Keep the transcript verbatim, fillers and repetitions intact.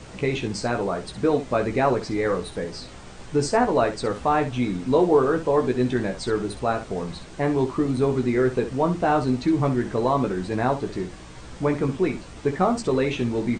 communication satellites built by the Galaxy Aerospace. The satellites are five G lower Earth orbit internet service platforms and will cruise over the Earth at one thousand two hundred kilometers in altitude. When complete, the constellation will be